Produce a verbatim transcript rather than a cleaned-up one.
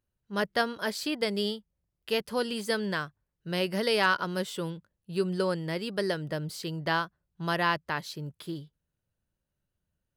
ꯃꯇꯝ ꯑꯁꯤꯗꯅꯤ ꯀꯦꯊꯣꯂꯤꯖꯝꯅ ꯃꯦꯘꯥꯂꯌꯥ ꯑꯃꯁꯨꯡ ꯌꯨꯝꯂꯣꯟꯅꯔꯤꯕ ꯂꯝꯗꯝꯁꯤꯡꯗ ꯃꯔꯥ ꯇꯥꯁꯤꯟꯈꯤ꯫